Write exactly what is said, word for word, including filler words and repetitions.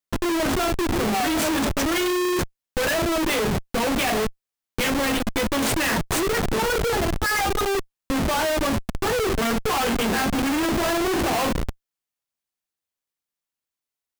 something from Reese's Cream, whatever it is, go get it. Get ready to get those snacks. You're going to the fireworks. The fireworks. Fireworks. Happy New Year, fireworks.